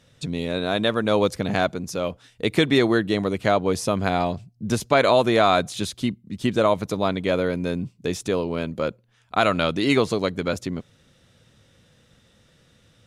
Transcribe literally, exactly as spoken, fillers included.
to me, and I never know what's going to happen. So it could be a weird game where the Cowboys somehow, despite all the odds, just keep keep that offensive line together and then they steal a win. But I don't know. The Eagles look like the best team.